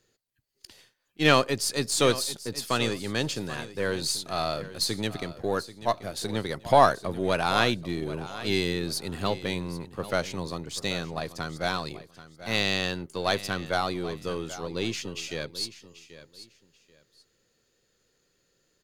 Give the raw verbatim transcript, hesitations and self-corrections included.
You know, it's it's so it's it's, it's funny that you mentioned that. There's uh, a significant port, a significant part of what I do is in helping professionals understand lifetime value and the lifetime value of those relationships.